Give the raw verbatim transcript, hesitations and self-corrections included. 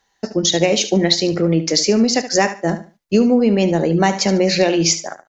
aconsegueix una sincronització més exacta i un moviment de la imatge més realista.